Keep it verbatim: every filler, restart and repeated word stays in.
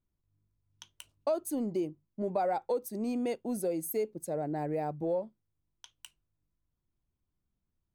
Otu nde mụbara otu n'ime ụzọ ise pụtara narị abụọ.